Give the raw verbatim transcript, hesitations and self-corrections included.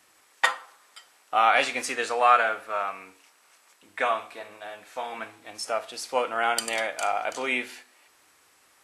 Uh, as you can see, there's a lot of um, gunk and, and foam and, and stuff just floating around in there. Uh, I believe